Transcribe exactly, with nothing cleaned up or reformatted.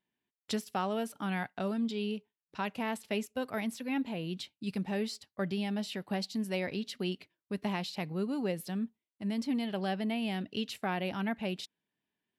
Just follow us on our O M G Podcast Facebook or Instagram page. You can post or D M us your questions there each week with the hashtag Woo Woo Wisdom, and then tune in at eleven a.m. each Friday on our page